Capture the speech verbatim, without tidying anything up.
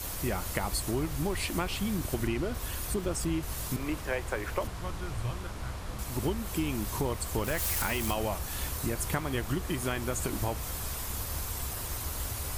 ja, gab es wohl Maschinenprobleme, sodass sie nicht rechtzeitig stoppen konnte, sondern Grund ging kurz vor der Kaimauer. Jetzt kann man ja glücklich sein, dass da überhaupt